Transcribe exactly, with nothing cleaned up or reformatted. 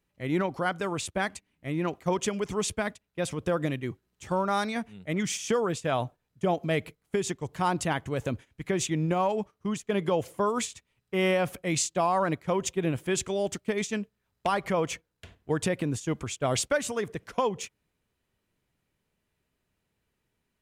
and you don't grab their respect and you don't coach them with respect, guess what they're going to do? Turn on you, mm. and you sure as hell don't make physical contact with them because you know who's going to go first if a star and a coach get in a physical altercation. Bye, coach. We're taking the superstar, especially if the coach